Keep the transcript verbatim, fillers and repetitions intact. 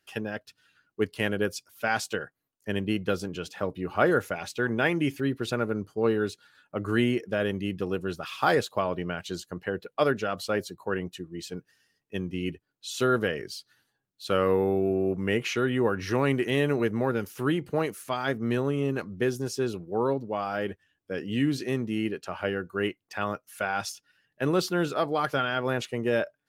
connect with candidates faster. And Indeed doesn't just help you hire faster. ninety-three percent of employers agree that Indeed delivers the highest quality matches compared to other job sites, according to recent Indeed surveys. So make sure you are joined in with more than three point five million businesses worldwide that use Indeed to hire great talent fast. And listeners of Locked On Avalanche can get